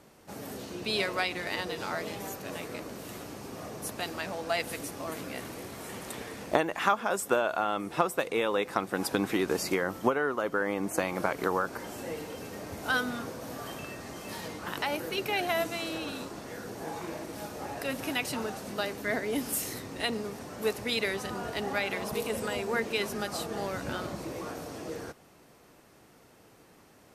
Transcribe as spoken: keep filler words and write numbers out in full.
be a writer and an artist, and I could spend my whole life exploring it. And how has the um, how's the A L A conference been for you this year? What are librarians saying about your work? Um, I think I have a good connection with librarians and with readers and, and writers, because my work is much more um,